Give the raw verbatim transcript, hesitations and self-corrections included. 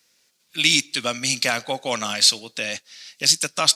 liittyvän mihinkään kokonaisuuteen. Ja sitten taas